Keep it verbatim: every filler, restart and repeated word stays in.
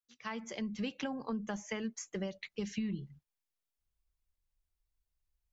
Persönlichkeitsentwicklung und das Selbstwertgefühl.